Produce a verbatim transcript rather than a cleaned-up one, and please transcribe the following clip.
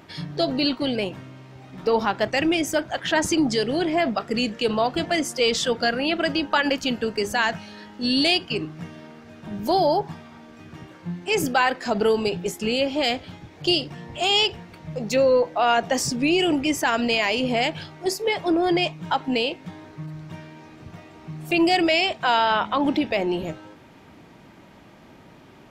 तो बिल्कुल नहीं। दोहा कतर में इस वक्त अक्षरा सिंह जरूर है, बकरीद के मौके पर स्टेज शो कर रही है प्रदीप पांडे चिंटू के साथ, लेकिन वो इस बार खबरों में इसलिए है कि एक जो तस्वीर उनके सामने आई है उसमें उन्होंने अपने फिंगर में अंगूठी पहनी है।